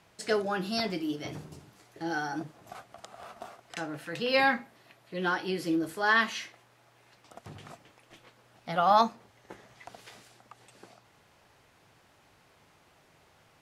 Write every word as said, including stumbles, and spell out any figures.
Let's go one-handed even. Um, cover for here. If you're not using the flash at all.